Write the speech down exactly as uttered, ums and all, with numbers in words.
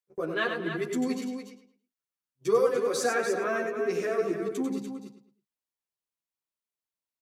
ko natɗi bituuji joni ko saaje maani ɓuri heewde bituuji